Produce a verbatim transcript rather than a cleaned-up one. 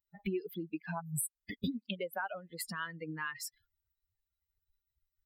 beautifully, because it is that understanding that